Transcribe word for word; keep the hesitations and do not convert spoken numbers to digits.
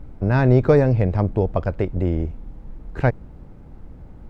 หน้านี้ก็ยังเห็นทำตัวปกติดีใคร